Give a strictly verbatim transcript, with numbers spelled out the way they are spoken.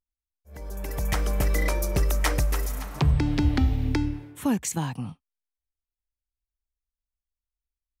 Volkswagen.